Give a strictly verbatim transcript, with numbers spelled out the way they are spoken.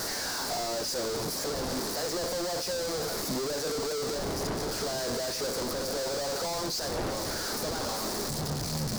Uh, so, again, thanks a lot for watching. You guys have a great day. Subscribe, dash from Chris Nova dot com. Signing off. Bye-bye.